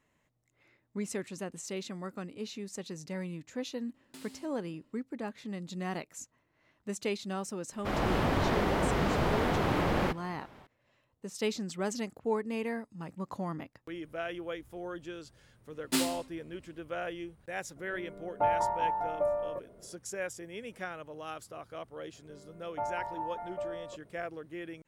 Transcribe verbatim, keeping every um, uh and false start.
Researchers at the station work on issues such as dairy nutrition, fertility, reproduction, and genetics. The station also is home to the lab. The station's resident coordinator, Mike McCormick. We evaluate forages for their quality and nutritive value. That's a very important aspect of, of success in any kind of a livestock operation, is to know exactly what nutrients your cattle are getting.